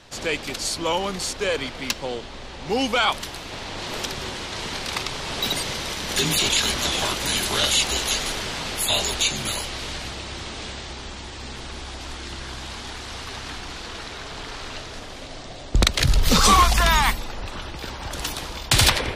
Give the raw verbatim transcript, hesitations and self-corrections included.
Let's take it slow and steady, people. Move out! Infiltrate the heartbeat of Rashnik. Follow Juno.